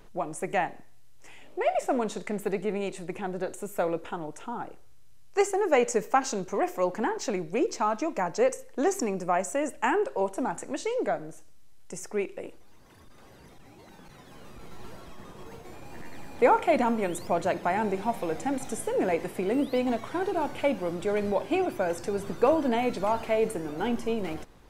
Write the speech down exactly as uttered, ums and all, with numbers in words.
once again. Maybe someone should consider giving each of the candidates a solar panel tie. This innovative fashion peripheral can actually recharge your gadgets, listening devices and automatic machine guns discreetly. The Arcade Ambience project by Andy Hoffel attempts to simulate the feeling of being in a crowded arcade room during what he refers to as the golden age of arcades in the nineteen eighties.